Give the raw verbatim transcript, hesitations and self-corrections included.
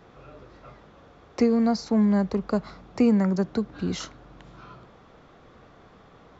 ты у нас умная только ты иногда тупишь